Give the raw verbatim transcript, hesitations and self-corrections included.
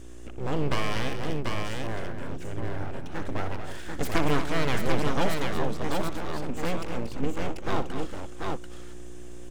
Monday, Monday, I'm joining her out to talk about it. It's Governor Connor, who's the host, who's the host, and Frank, and we think, help, help, help.